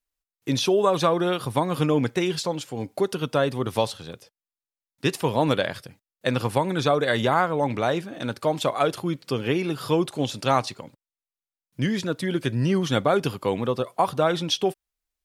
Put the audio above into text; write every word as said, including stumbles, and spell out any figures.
In Soldau zouden gevangen genomen tegenstanders voor een kortere tijd worden vastgezet. Dit veranderde echter. En de gevangenen zouden er jarenlang blijven en het kamp zou uitgroeien tot een redelijk groot concentratiekamp. Nu is natuurlijk het nieuws naar buiten gekomen dat er achtduizend stof